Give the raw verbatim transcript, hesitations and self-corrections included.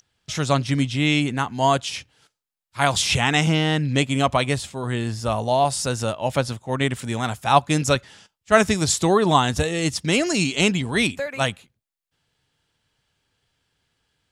pressures on Jimmy G, not much. Kyle Shanahan making up, I guess, for his uh, loss as an offensive coordinator for the Atlanta Falcons. Like, I'm trying to think of the storylines. It's mainly Andy Reid. Like,